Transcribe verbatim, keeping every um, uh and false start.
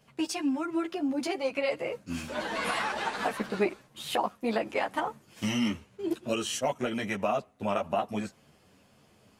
पीछे मुड़ मुड़ के मुझे देख रहे थे और फिर तुम्हें शौक भी लग गया था। हम्म और उस शौक लगने के बाद तुम्हारा बाप मुझे